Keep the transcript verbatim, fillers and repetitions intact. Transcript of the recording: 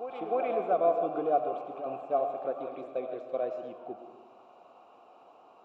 чего реализовал свой галиадорский потенциал, сократив представительство России в Кубке.